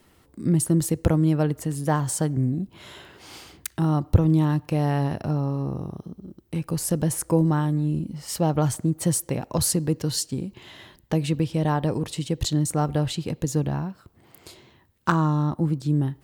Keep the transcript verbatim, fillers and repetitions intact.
myslím si, pro mě velice zásadní pro nějaké jako sebezkoumání své vlastní cesty a osy bytosti, takže bych je ráda určitě přinesla v dalších epizodách a uvidíme.